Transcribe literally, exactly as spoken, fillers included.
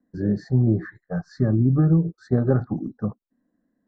Significa sia libero sia gratuito.